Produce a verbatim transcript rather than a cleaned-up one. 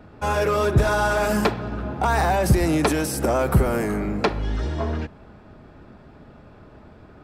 I don't die. I ask and you just start crying.